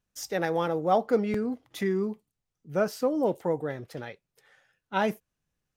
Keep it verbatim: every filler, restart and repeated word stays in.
And I want to welcome you to the solo program tonight. I